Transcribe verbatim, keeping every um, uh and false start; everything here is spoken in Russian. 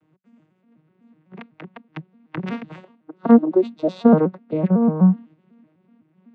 В августе сорок первого.